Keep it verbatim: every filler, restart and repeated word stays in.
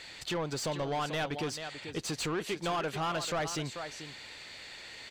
joins us on the line now because it's a terrific night of harness racing.